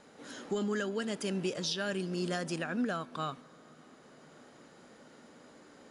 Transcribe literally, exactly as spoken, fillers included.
وملونة بأشجار الميلاد العملاقة.